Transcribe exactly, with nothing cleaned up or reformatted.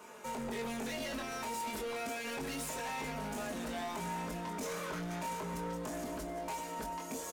If I'm being honest, you I'd be saying right now.